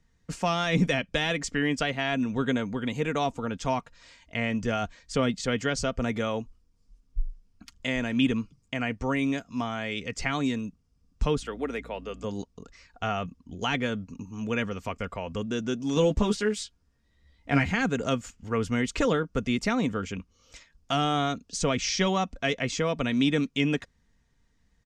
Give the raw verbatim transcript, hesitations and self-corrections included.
that bad experience I had, and we're gonna we're gonna hit it off. We're gonna talk, and uh, so I so I dress up and I go, and I meet him, and I bring my Italian poster. What are they called? The the uh, Laga, whatever the fuck they're called. The, the the little posters, and I have it of Rosemary's Killer, but the Italian version. Uh, so I show up. I, I show up and I meet him in the